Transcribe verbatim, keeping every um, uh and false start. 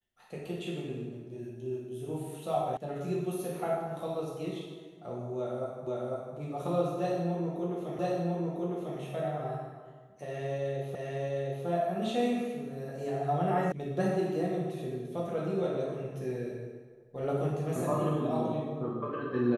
احتكتش بال... ب... ب... بظروف صعبة. انت لما تيجي تبص لحد مخلص جيش او بيبقى خلاص ده المهم كله، فمش فارقة معاه. آه، ف... فانا شايف آه، يعني، او انا عايز متبهدل جامد في الفترة دي، ولا كنت ولا كنت في مثلا فترة ايه ال... اه في فترة